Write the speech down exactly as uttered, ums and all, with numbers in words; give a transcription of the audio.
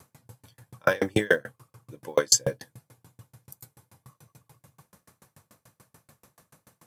I am here, the boy said.